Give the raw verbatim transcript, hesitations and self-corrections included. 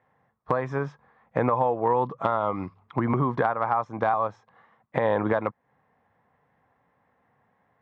places in the whole world. Um, we moved out of a house in Dallas, and we got an